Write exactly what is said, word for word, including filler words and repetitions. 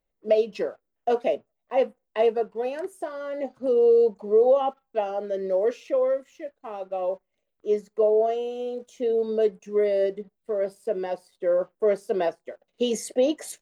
major. Okay. I have, I have a grandson who grew up on the North Shore of Chicago, is going to Madrid for a semester, for a semester. He speaks